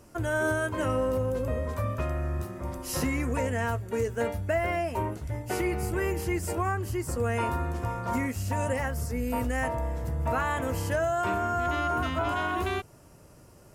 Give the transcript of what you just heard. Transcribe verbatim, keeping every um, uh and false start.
No, no. She went out with a bang. She'd swing, she swung, she swang. You should have seen that final show.